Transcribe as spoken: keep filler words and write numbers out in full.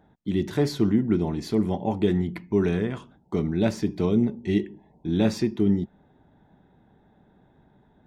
Il est très soluble dans les solvants organiques polaires comme l'acétone et l'acétonite.